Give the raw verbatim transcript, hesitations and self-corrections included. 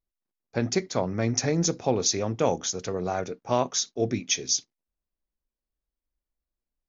Penticton maintains a policy on dogs that are allowed at parks or beaches.